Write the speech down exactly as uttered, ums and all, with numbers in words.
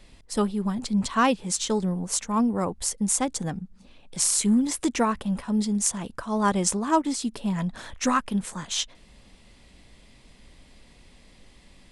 So he went and tied his children with strong ropes and said to them, "As soon as the Draken comes in sight, call out as loud as you can, Drakenflesh."